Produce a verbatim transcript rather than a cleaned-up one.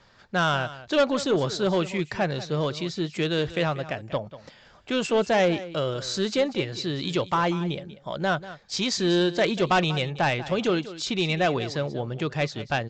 那这段故事我事后去看的时候，其实觉得非常的感动。就是说在呃时间点是一九八一年，哦，那其实在一九八零年代，从一九七零年代尾声，我们就开始办